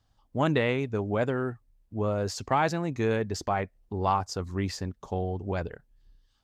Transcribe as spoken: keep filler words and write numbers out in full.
One day, the weather was surprisingly good despite lots of recent cold weather.